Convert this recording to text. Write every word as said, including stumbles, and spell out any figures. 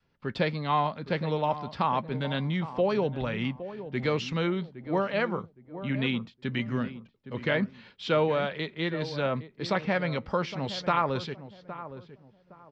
for taking off, taking a little off the top, and then a new foil blade to go smooth wherever you need to be groomed. Okay, so uh, it, it is um, it's like having a personal stylist.